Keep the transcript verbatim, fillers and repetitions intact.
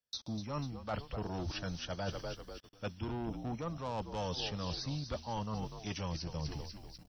گویان بر تو روشن شود و دروغگویان را بازشناسی به آنان اجازه دادی.